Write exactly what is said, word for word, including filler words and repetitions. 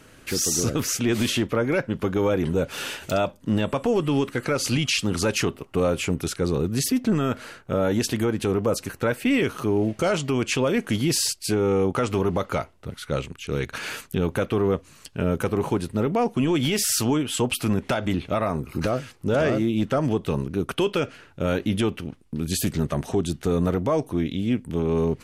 В следующей программе поговорим, да. По поводу вот как раз личных зачетов, то, о чем ты сказал. Действительно, если говорить о рыбацких трофеях, у каждого человека есть, у каждого рыбака, так скажем, человек, которого, который ходит на рыбалку, у него есть свой собственный табель о рангах. Да, да, да. И, и там вот он. Кто-то идет, действительно, там ходит на рыбалку и